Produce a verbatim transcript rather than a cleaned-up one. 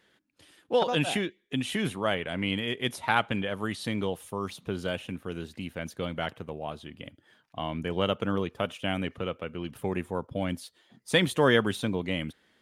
Well, and Shu and Shu's right. I mean, it, it's happened every single first possession for this defense going back to the Wazoo game. Um, they let up an early touchdown. They put up, I believe, forty-four points. Same story every single game.